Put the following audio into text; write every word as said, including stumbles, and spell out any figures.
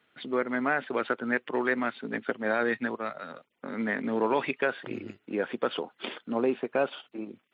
duerme más, vas a tener problemas de enfermedades neuro, ne, neurológicas y, uh-huh. y así pasó. No le hice caso y